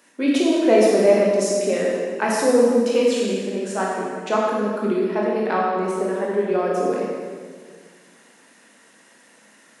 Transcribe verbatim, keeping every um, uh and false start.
Reaching the place where they had disappeared, I saw with intense relief and excitement Jock and the kudu having it out less than a hundred yards away.